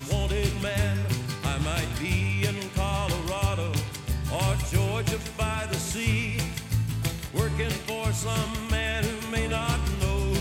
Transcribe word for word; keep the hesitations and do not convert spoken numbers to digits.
Wanted man, I might be in Colorado or Georgia by the sea, working for some man who may not know